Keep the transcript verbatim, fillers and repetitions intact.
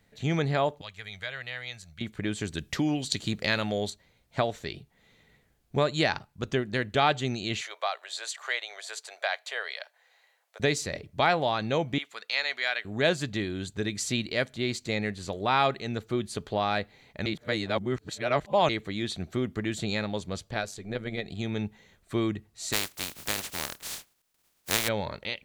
human health while giving veterinarians and beef producers the tools to keep animals healthy. Well, yeah, but they're they're dodging the issue about resist creating resistant bacteria. But they say, by law, no beef with antibiotic residues that exceed F D A standards is allowed in the food supply, and the for use in food-producing animals must pass significant human food safety benchmarks. They go on.